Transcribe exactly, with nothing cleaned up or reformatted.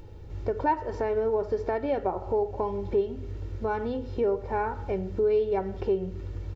The class assignment was to study about Ho Kwon Ping, Bani Haykal and Baey Yam Keng.